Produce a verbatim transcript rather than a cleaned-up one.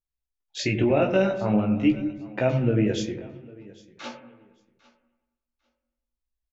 Situada en l'antic camp d'aviació.